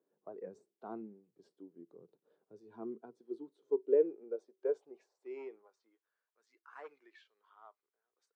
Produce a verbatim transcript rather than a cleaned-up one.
weil erst dann bist du wie Gott. Also sie haben, hat sie versucht zu verblenden, dass sie das nicht sehen, was sie, was sie eigentlich schon haben, was